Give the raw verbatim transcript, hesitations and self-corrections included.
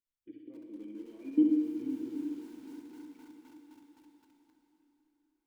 estratto dall'Evaldo